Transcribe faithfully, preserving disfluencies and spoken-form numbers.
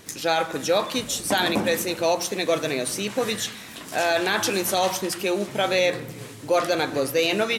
Žarko Đokić, zamenik predsednika opštine Gordana Josipović, načelnica opštinske uprave Gordana Gvozdenović,